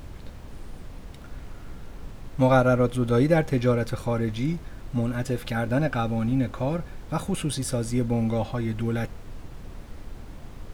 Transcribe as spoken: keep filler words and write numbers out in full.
مقررات زدایی در تجارت خارجی، منعطف کردن قوانین کار و خصوصی سازی بنگاه‌های دولت